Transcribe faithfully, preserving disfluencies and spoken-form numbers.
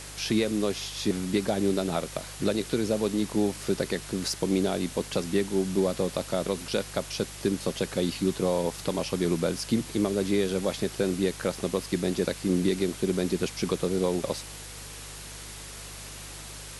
przyjemność w bieganiu na nartach. Dla niektórych zawodników, tak jak wspominali podczas biegu, była to taka rozgrzewka przed tym, co czeka ich jutro w Tomaszowie Lubelskim i mam nadzieję, że właśnie ten bieg krasnobrodzki będzie takim biegiem, który będzie też przygotowywał osób